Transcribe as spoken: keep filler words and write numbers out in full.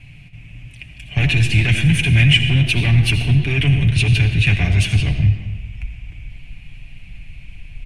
Heute ist jeder fünfte Mensch ohne Zugang zu Grundbildung und gesundheitlicher Basisversorgung.